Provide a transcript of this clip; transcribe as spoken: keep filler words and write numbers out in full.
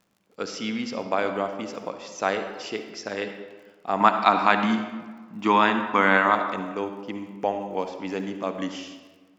a series of biographies about Syed Sheikh Syed Ahmad Al-Hadi, Joan Pereira and Low Kim Pong was recently published.